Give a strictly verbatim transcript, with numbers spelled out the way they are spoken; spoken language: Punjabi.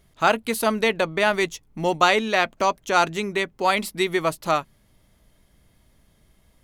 ਹਰ ਕਿਸਮ ਦੇ ਡੱਬਿਆਂ ਵਿੱਚ ਮੋਬਾਈਲ ਲੈਪਟਾਪ ਚਾਰਜਿੰਗ ਦੇ ਪੁਆੰਟਸ ਦੀ ਵਿਵਸਥਾ।